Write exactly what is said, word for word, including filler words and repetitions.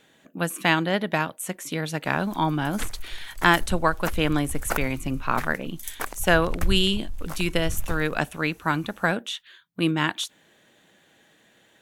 was founded about six years ago, almost, uh, to work with families experiencing poverty. So we do this through a three-pronged approach. We match